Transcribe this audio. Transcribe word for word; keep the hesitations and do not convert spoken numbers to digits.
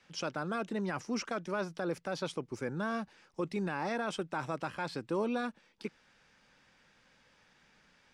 του σατανά ότι είναι μια φούσκα, ότι βάζετε τα λεφτά σας στο πουθενά, ότι είναι αέρας, ότι θα τα χάσετε όλα. Και